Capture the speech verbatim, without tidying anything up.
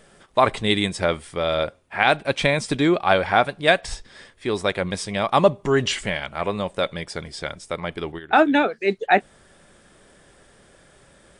a lot of Canadians have uh, had a chance to do. I haven't yet. Feels like I'm missing out. I'm a bridge fan. I don't know if that makes any sense. That might be the weirdest. Oh, thing. no. It, I